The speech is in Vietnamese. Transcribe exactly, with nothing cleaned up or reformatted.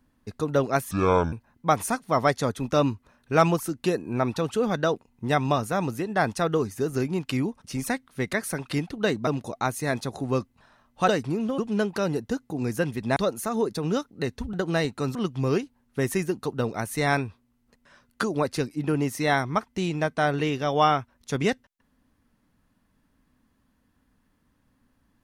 Cộng đồng a sê an, bản sắc và vai trò trung tâm là một sự kiện nằm trong chuỗi hoạt động nhằm mở ra một diễn đàn trao đổi giữa giới nghiên cứu, chính sách về các sáng kiến thúc đẩy bao của a sê an trong khu vực. Hoạt đẩy những nỗ lực nâng cao nhận thức của người dân Việt Nam thuận xã hội trong nước để thúc động này còn giúp lực mới về xây dựng cộng đồng a sê an. Cựu Ngoại trưởng Indonesia Marty Natalegawa cho biết